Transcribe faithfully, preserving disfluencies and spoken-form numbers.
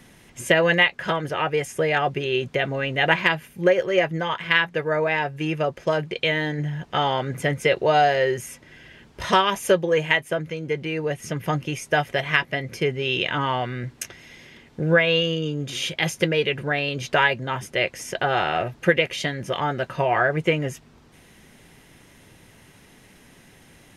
So when that comes, obviously I'll be demoing that. I have lately, I've not had the Roav Vivo plugged in um, since it was possibly had something to do with some funky stuff that happened to the um, range, estimated range diagnostics uh, predictions on the car. Everything is